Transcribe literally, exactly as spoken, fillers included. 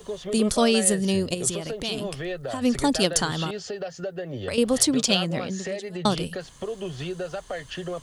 The employees of the new Asiatic Bank, having plenty of time, were able to retain their individuality